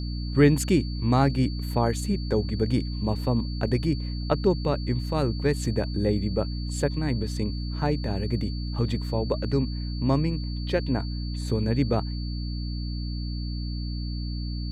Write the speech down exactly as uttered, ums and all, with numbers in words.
ꯄ꯭ꯔꯤꯟꯁꯀꯤ ꯃꯥꯒꯤ ꯐꯥꯔꯁꯤ ꯇꯧꯒꯤꯕꯒꯤ ꯃꯐꯝ ꯑꯗꯒꯤ ꯑꯇꯣꯞꯄ ꯏꯝꯐꯥꯜ ꯋꯦꯁꯠꯁꯤꯗ ꯂꯩꯔꯤꯕ ꯁꯛꯅꯥꯏꯕꯁꯤꯡ ꯍꯥꯏꯇꯥꯔꯒꯗꯤ ꯍꯧꯖꯤꯛ ꯐꯥꯎꯕ ꯑꯗꯨꯝ ꯃꯃꯤꯡ ꯆꯠꯅ ꯁꯣꯟꯅꯔꯤꯕ